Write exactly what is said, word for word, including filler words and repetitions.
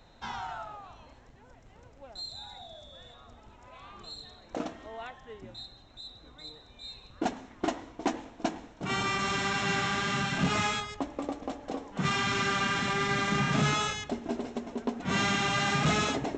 I see you.